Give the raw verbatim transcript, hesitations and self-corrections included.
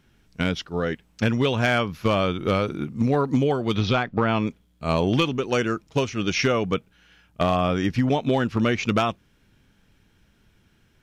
That's great. And we'll have uh, uh, more more with Zach Brown uh, a little bit later, closer to the show. But uh, if you want more information about